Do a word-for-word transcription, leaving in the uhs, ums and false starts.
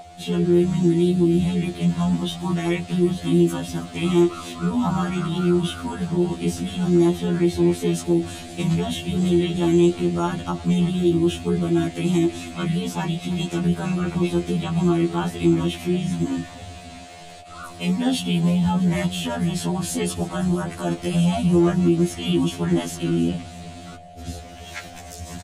Language में मिली हुई है, लेकिन हम उसको डायरेक्ट यूज़ नहीं कर सकते हैं। वो हमारे लिए यूज़फुल हो, इसलिए हम नेचुरल रिसोर्सेज को इंडस्ट्री में ले जाने के बाद अपने लिए यूज़फुल बनाते हैं। और ये सारी चीज़ें तभी कन्वर्ट हो सकती है जब हमारे पास इंडस्ट्रीज हों। इंडस्ट्री में हम नेचुरल रिसोर्सेज को कन्वर्ट करते हैं ह्यूमन बींग्स की यूज़फुलनेस के लिए।